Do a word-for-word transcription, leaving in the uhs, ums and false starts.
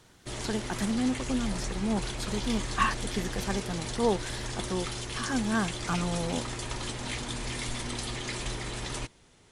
それ当たり前のことなんですけども、それであーって気づかされたのと、あと母があの